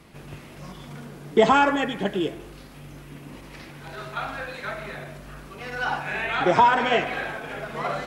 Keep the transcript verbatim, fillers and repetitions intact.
बिहार में भी घटी है, बिहार में